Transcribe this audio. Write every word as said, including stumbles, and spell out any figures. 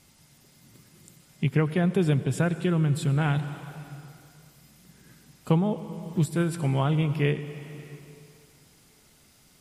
Y creo que antes de empezar quiero mencionar cómo ustedes, como alguien que